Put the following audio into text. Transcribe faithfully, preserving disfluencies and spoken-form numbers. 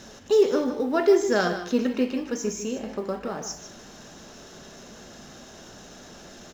Hey, uh, what is uh, Caleb taken for C C A? I forgot to ask.